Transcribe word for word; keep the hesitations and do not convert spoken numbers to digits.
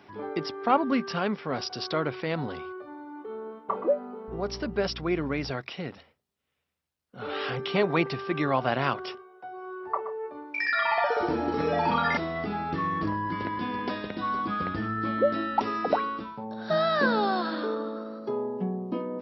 It's probably time for us to start a family. What's the best way to raise our kid? Uh, I can't wait to figure all that out.